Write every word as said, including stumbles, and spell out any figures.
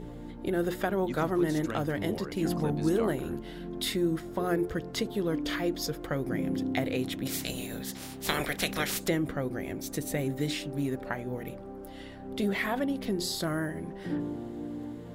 You know, the federal government and other entities were willing to fund particular types of programs at H B C Us, on particular STEM programs, to say this should be the priority. Do you have any concern